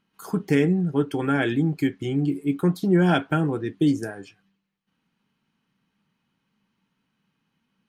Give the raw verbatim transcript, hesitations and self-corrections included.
Krutten retourna à Linköping et continua à peindre des paysages.